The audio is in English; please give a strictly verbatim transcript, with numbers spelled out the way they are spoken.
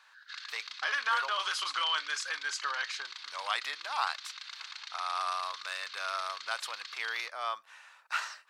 They I did not know this was going this in this direction. No, I did not. Um, and um, that's when Imperium... Um,